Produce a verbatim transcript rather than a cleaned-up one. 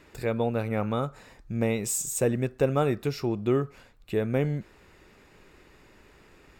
très bon dernièrement, mais ça limite tellement les touches aux deux que même